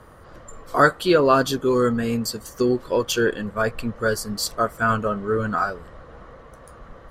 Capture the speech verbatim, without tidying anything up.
Archaeological remains of Thule culture and Viking presence are found on Ruin Island.